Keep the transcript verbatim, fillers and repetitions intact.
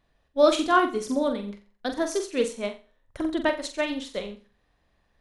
Well, she died this morning, and her sister is here, come to beg a strange thing.